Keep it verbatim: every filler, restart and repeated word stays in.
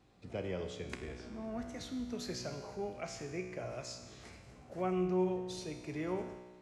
Tarea docentes. No, este asunto se zanjó hace décadas cuando se creó